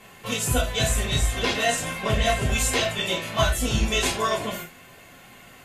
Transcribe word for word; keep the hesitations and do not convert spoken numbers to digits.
It's tough, yes, and it's the best. Whenever we step in it, my team is world confused.